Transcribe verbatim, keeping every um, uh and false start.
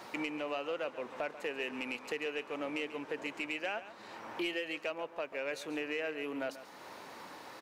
innovadora por parte del Ministerio de Economía y Competitividad y dedicamos, para que hagáis una idea, de unas